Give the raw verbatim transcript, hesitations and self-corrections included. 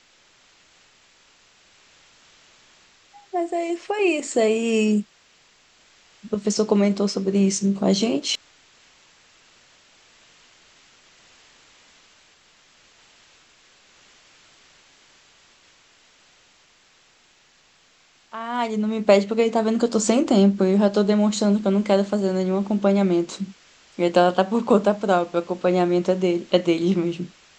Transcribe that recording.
Mas aí foi isso. Aí o professor comentou sobre isso com a gente. Ah, ele não me pede porque ele tá vendo que eu tô sem tempo. Eu já tô demonstrando que eu não quero fazer nenhum acompanhamento. Ele tá, tá por conta própria, o acompanhamento é dele, é deles mesmo.